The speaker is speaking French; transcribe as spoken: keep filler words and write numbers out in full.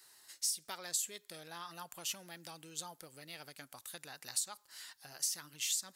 Si par la suite, l'an prochain ou même dans deux ans, on peut revenir avec un portrait de la, de la sorte, euh, c'est enrichissant